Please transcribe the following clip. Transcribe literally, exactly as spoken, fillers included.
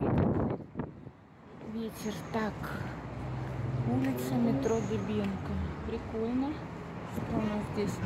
Ветер. Так, улица, метро Дыбенко. Прикольно, что у нас здесь